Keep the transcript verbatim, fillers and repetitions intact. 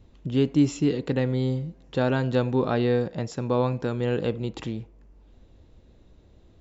J T C Academy Jalan Jambu Ayer and Sembawang Terminal Avenue three